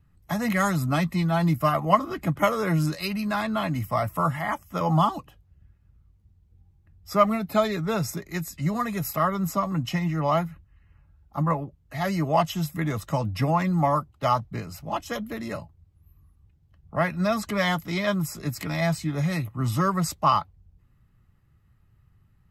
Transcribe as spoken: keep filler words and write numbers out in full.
I think ours is nineteen ninety-five. One of the competitors is eighty-nine ninety-five for half the amount. So I'm going to tell you this. It's you want to get started in something and change your life? I'm going to have you watch this video. It's called join mark dot biz. Watch that video. Right? And then it's going to, at the end, it's going to ask you to, hey, reserve a spot.